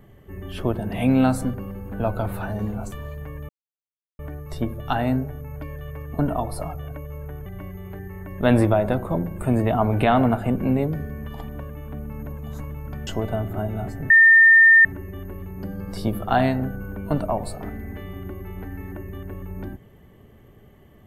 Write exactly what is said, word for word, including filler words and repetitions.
Schultern hängen lassen, locker fallen lassen. Tief ein- und ausatmen. Wenn Sie weiterkommen, können Sie die Arme gerne nach hinten nehmen. Schultern fallen lassen. Tief ein- und ausatmen.